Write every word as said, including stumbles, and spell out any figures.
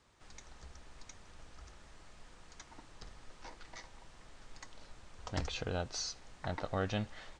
Make sure that's at the origin.